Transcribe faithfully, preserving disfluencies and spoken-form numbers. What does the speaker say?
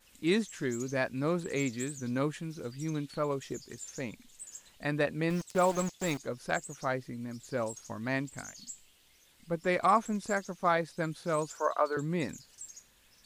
It is true that in those ages the notions of human fellowship is faint, and that men seldom think of sacrificing themselves for mankind. But they often sacrifice themselves for other men.